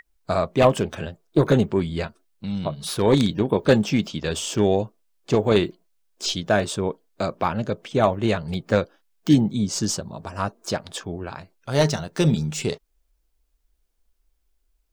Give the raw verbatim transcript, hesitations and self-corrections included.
呃标准可能又跟你不一样，嗯、哦，所以如果更具体的说，就会期待说，呃，把那个漂亮，你的定义是什么，把它讲出来，而且讲得更明确。